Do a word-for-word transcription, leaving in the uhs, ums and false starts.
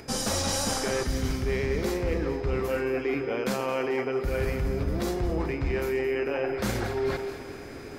കരിന്തേളുകൾ വള്ളി കരാളികൾ കരിമൂടിയ വേട